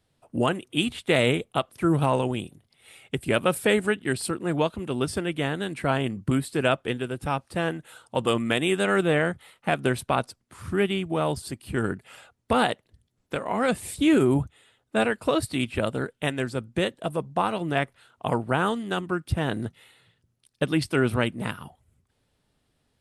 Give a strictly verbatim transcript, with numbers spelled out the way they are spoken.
one each day up through Halloween. If you have a favorite, you're certainly welcome to listen again and try and boost it up into the top ten, although many that are there have their spots pretty well secured. But there are a few that are close to each other, and there's a bit of a bottleneck around number ten, at least there is right now.